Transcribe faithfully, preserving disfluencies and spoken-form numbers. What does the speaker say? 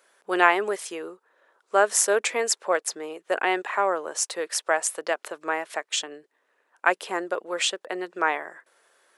When I am with you, love so transports me that I am powerless to express the depth of my affection. I can but worship and admire.